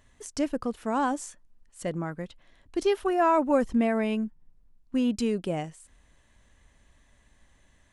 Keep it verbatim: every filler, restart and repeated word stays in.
"It's difficult for us," said Margaret, "but if we are worth marrying, we do guess."